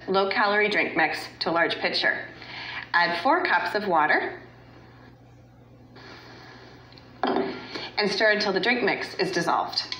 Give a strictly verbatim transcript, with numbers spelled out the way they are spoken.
low-calorie drink mix to a large pitcher. Add four cups of water and stir until the drink mix is dissolved.